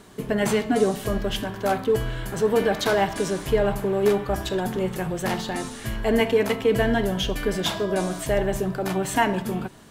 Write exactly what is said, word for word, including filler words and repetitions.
Éppen ezért nagyon fontosnak tartjuk az óvoda-család között kialakuló jó kapcsolat létrehozását. Ennek érdekében nagyon sok közös programot szervezünk, ahol számítunk